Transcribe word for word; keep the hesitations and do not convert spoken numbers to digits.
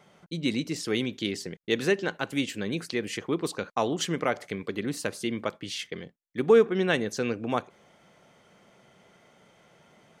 и делитесь своими кейсами. Я обязательно отвечу на них в следующих выпусках, а лучшими практиками поделюсь со всеми подписчиками. Любое упоминание ценных бумаг